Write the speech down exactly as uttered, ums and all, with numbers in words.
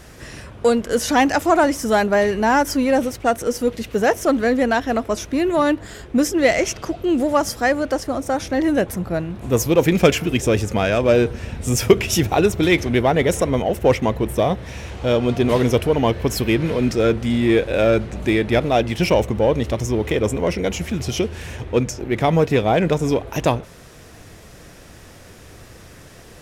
Und es scheint erforderlich zu sein, weil nahezu jeder Sitzplatz ist wirklich besetzt. Und wenn wir nachher noch was spielen wollen, müssen wir echt gucken, wo was frei wird, dass wir uns da schnell hinsetzen können. Das wird auf jeden Fall schwierig, sag ich jetzt mal, ja, weil es ist wirklich alles belegt. Und wir waren ja gestern beim Aufbau schon mal kurz da, äh, um mit den Organisatoren noch mal kurz zu reden. Und äh, die, äh, die, die hatten da die Tische aufgebaut. Und ich dachte so, okay, das sind aber schon ganz schön viele Tische. Und wir kamen heute hier rein und dachten so, Alter,